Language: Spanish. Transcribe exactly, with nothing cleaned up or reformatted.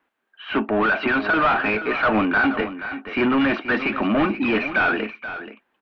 Su población salvaje es abundante, siendo una especie común y estable.